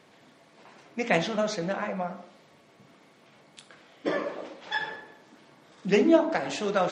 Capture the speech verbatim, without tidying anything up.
你感受到神的爱吗？人要感受到